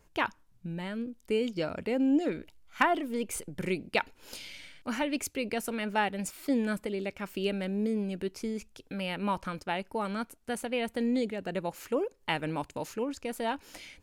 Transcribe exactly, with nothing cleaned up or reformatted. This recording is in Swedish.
vecka. Men det gör det nu. Herrviks brygga. Och Herrviks brygga som är världens finaste lilla café med minibutik med mathantverk och annat. Där serveras det nygräddade våfflor, även matvåfflor ska jag säga.